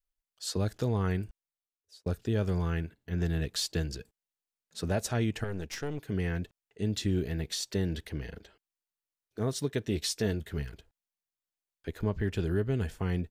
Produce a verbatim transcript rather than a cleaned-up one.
select the line, select the other line, and then it extends it. So that's how you turn the trim command into an extend command. Now let's look at the extend command. If I come up here to the ribbon, I find